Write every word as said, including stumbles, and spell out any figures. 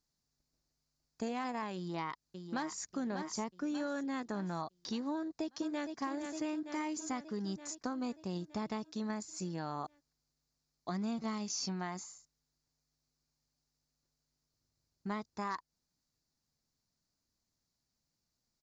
手洗いやマスクの着用などの基本的な感染対策に努めていただきますようお願いします。また、